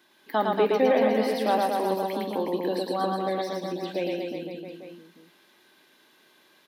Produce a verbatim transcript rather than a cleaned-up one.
Come bitter and distrustful of people because one person betrayed me.